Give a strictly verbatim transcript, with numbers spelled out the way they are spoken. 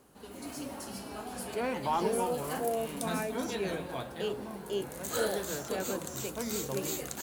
Four, five, zero, eight, eight, four, seven, six, three.